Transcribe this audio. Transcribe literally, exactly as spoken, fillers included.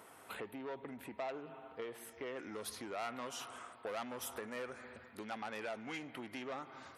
El objetivo principal es que los ciudadanos podamos tener de una manera muy intuitiva